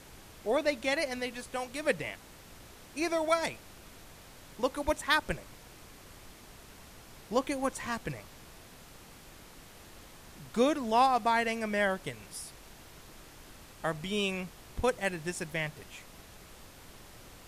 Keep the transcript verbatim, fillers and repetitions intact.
Or they get it and they just don't give a damn. Either way, look at what's happening. Look at what's happening. Good law-abiding Americans are being put at a disadvantage.